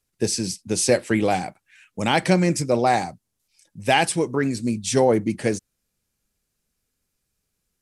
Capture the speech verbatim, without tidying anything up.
This is the Set Free Lab. When I come into the lab, that's what brings me joy, because